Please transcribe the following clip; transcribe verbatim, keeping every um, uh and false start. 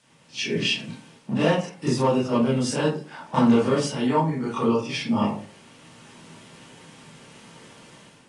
situation. That is what the Rabbeinu said on the verse Hayom B'Kolot Yishma'u.